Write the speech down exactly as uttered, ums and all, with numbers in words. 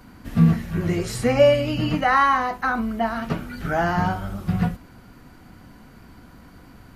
They say that I'm not proud.